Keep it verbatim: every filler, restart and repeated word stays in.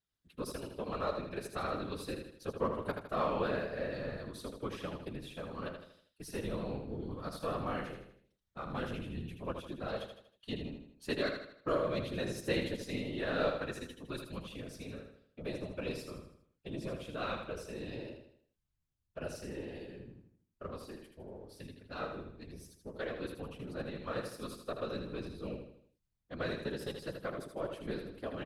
que você não toma nada emprestado, você, seu próprio capital é, é o seu colchão, que eles chamam, né? Que seria o, a sua margem, a margem de, de volatilidade, que seria provavelmente inexistente, assim, ia aparecer tipo dois pontinhos, assim, né? Em vez de um preço, eles iam te dar para ser, para ser, para você, tipo, ser liquidado, eles colocariam dois pontinhos ali, mas se você está fazendo vezes um, é mais interessante você ficar no spot mesmo, que é uma